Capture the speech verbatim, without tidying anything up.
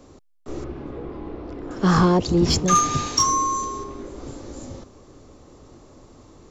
Ага, отлично.